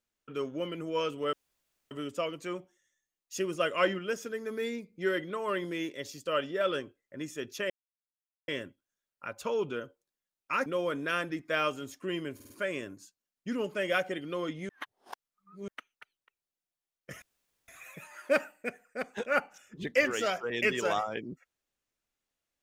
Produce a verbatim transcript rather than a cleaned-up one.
the woman was, wherever he was talking to, she was like, "Are you listening to me? You're ignoring me." And she started yelling. And he said, "Chan, I told her, I ignore ninety thousand screaming fans. You don't think I can ignore you?" It's a, it's a, line.